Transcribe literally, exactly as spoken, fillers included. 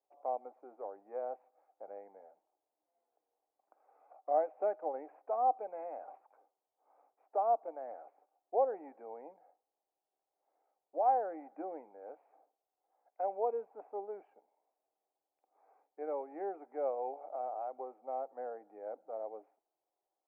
promises are yes and amen. All right, secondly, stop and ask. Stop and ask. What are you doing? Why are you doing this? And what is the solution? You know, years ago, uh, I was not married yet, but I was